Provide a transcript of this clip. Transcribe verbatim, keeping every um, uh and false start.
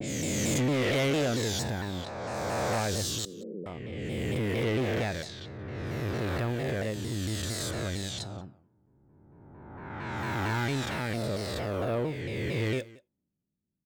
We understand. Rise. Get it. Don't let it explain it. Nine times so low.